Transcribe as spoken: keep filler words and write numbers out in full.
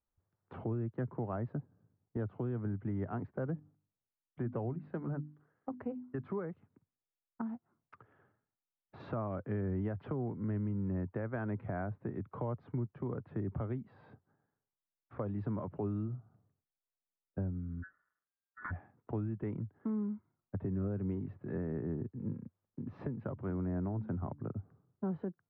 troede ikke, jeg kunne rejse. Jeg troede, jeg ville blive angst af det. Blive dårlig, simpelthen. Okay. Jeg turde ikke. Nej. Så øh, jeg tog med min øh, daværende kæreste et kort smuttur til Paris, for ligesom at bryde, øhm, ja, bryde ideen. Mm. Og det er noget af det mest øh, sindsoprivende, jeg nogensinde har oplevet. Nå, så